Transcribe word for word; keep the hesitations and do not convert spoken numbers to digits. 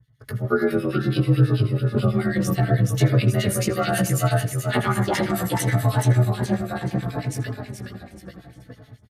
Words that are doing this to us. I don't have to